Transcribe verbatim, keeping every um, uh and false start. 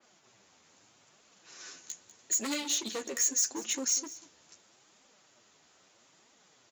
Знаешь, я так соскучился.